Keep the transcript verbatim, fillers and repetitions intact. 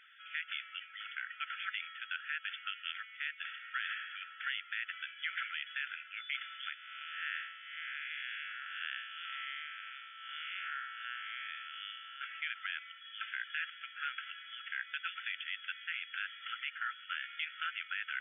That's the purple water. The dosage is the same as honeycomb in honey weather.